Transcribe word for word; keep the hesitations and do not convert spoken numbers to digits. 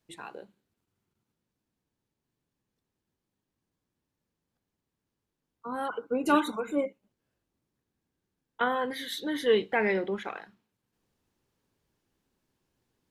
啥的。啊，没交什么税啊？那是那是大概有多少呀？